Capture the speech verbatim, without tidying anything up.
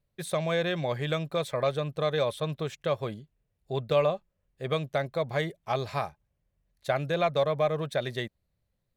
ଏହି ସମୟରେ ମହିଲଙ୍କ ଷଡ଼ଯନ୍ତ୍ରରେ ଅସନ୍ତୁଷ୍ଟ ହୋଇ ଉଦଳ ଏବଂ ତାଙ୍କ ଭାଇ ଆଲ୍‌ହା ଚାନ୍ଦେଲା ଦରବାରରୁ ଚାଲିଯାଇଥିଲେ ।